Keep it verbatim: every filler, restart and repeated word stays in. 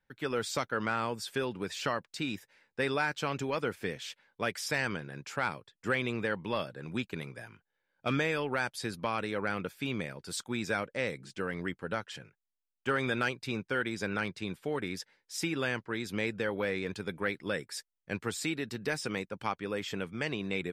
circular sucker mouths filled with sharp teeth, they latch onto other fish, like salmon and trout, draining their blood and weakening them. A male wraps his body around a female to squeeze out eggs during reproduction. During the nineteen thirties and nineteen forties, sea lampreys made their way into the Great Lakes and proceeded to decimate the population of many native